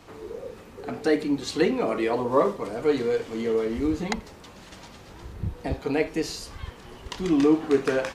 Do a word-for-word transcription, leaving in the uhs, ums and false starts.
I'm taking the sling or the other rope, whatever you, you are using, and connect this to the loop with the